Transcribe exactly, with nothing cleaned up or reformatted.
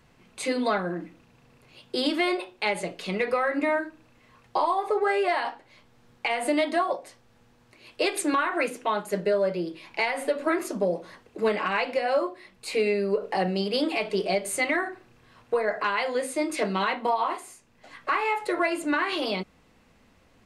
to learn. Even as a kindergartner, all the way up as an adult. It's my responsibility as the principal when I go to a meeting at the Ed Center where I listen to my boss, I have to raise my hand.